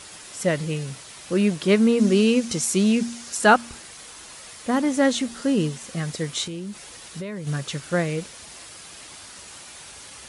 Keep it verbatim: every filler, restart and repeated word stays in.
said he. "Will you give me leave to see you sup?" "That is as you please," answered she, very much afraid.